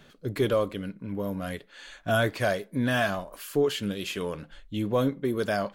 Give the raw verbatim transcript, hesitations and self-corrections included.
A good argument and well made. Okay, now, fortunately, Sean, you won't be without